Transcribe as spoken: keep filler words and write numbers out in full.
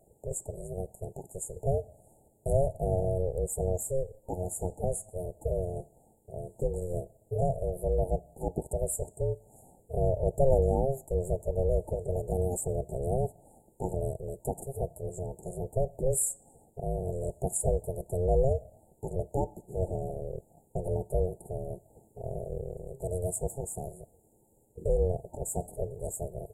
puisque les qui ont participé, et, euh, et c'est aussi par la synthèse qui a été euh, publiée. Mais euh, je me rapporterai surtout euh, au témoignage qui nous a été donné au cours de la dernière assemblée plénière par les, les quatre évêques que nous avons représentés, plus euh, les personnes qui ont été nommées par le pape pour euh, augmenter notre euh, délégation française. Une consacrée du diocèse.